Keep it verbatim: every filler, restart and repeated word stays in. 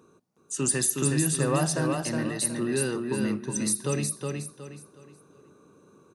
Sus estudios se basan en el estudio de documentos históricos,